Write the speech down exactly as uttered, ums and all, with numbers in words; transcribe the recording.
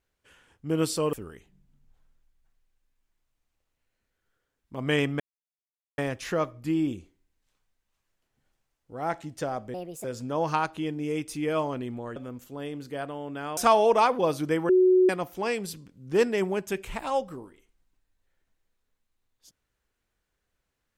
Minnesota three. My main man, Truck D. Rocky Top baby. There's no hockey in the A T L anymore. Them Flames got on now. That's how old I was. They were in the Flames. Then they went to Calgary.